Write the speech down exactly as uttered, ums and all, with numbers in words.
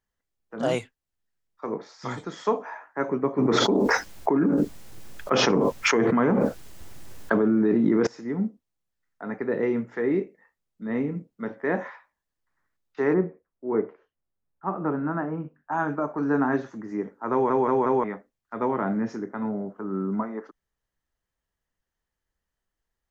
تمام. ايوه. خلاص مم. صحيت الصبح، هاكل باكل بسكوت كله، اشرب شويه ميه قبل ريقي بس بيهم. انا كده قايم فايق، نايم مرتاح، شارب واكل. هقدر ان انا ايه اعمل بقى كل اللي انا عايزه في الجزيره. هدور هدور هدور هدور, هدور على الناس اللي كانوا في الميه في